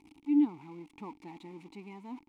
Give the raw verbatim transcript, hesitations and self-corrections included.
You know how we've talked that over together.